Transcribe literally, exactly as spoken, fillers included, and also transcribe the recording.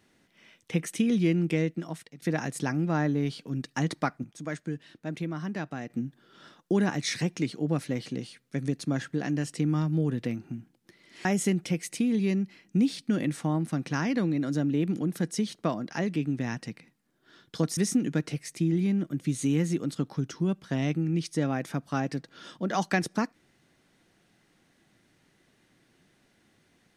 Textilien gelten oft entweder als langweilig und altbacken, zum Beispiel beim Thema Handarbeiten, oder als schrecklich oberflächlich, wenn wir zum Beispiel an das Thema Mode denken. Dabei sind Textilien nicht nur in Form von Kleidung in unserem Leben unverzichtbar und allgegenwärtig. Trotz Wissen über Textilien und wie sehr sie unsere Kultur prägen, nicht sehr weit verbreitet und auch ganz praktisch.